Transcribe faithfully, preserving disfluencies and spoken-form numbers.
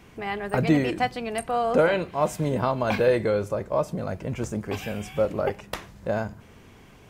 man. Are they going to be touching your nipples? Don't ask me how my day goes. Like, ask me like interesting questions, but like, yeah.